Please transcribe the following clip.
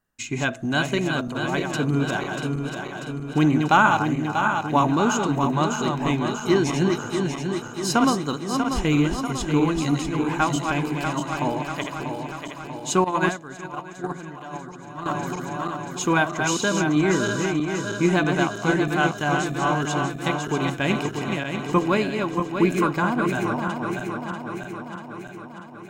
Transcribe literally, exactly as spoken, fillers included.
You have nothing but the right to move out. When you buy, while most of the monthly payment is interest, some of the payment is going into your house bank account called equity. So on average, about four hundred dollars a month. So after seven years, you have about thirty-five thousand dollars in equity bank account. But wait, we forgot about it.